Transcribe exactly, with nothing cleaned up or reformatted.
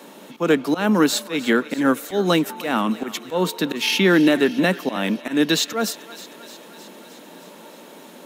put a glamorous figure in her full-length gown which boasted a sheer netted neckline and a distressed